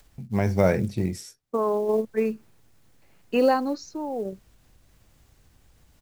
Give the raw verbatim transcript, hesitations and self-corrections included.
Mas vai, diz. Foi. E lá no sul?